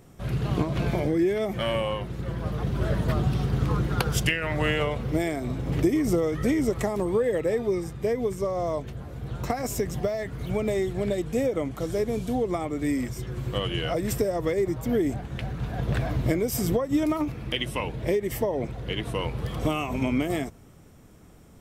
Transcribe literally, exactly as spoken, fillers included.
Oh, yeah? Uh, steering wheel. Man, these are these are kind of rare. They was they was uh, classics back when they when they did them, because they didn't do a lot of these. Oh yeah. I used to have an eighty-three. And this is what year now? eighty-four. eighty-four. eighty-four. Oh my man.